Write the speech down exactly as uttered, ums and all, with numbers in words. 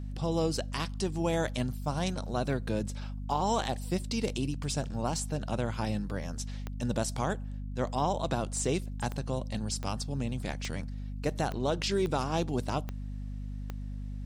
polos, activewear, and fine leather goods, all at fifty to eighty percent less than other high-end brands. And the best part? They're all about safe, ethical, and responsible manufacturing. Get that luxury vibe without